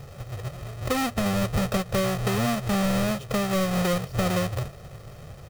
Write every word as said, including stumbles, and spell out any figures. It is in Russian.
Ты непонятно какой, ты не понимаешь, что за Сбер, салют.